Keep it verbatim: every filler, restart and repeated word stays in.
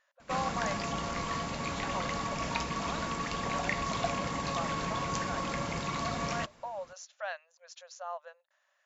My oldest friends, Mister Salvin.